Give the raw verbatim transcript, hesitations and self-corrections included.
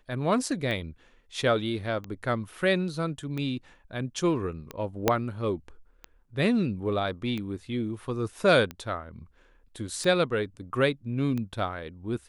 And once again shall ye have become friends unto me, and children of one hope. Then will I be with you for the third time, to celebrate the great noontide with